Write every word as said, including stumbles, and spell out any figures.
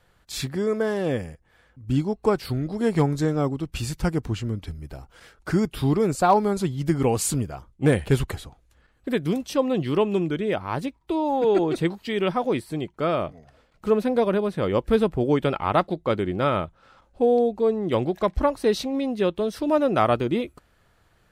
지금의 미국과 중국의 경쟁하고도 비슷하게 보시면 됩니다. 그 둘은 싸우면서 이득을 얻습니다. 네. 계속해서. 근데 눈치 없는 유럽 놈들이 아직도 제국주의를 하고 있으니까 그럼 생각을 해보세요. 옆에서 보고 있던 아랍 국가들이나 혹은 영국과 프랑스의 식민지였던 수많은 나라들이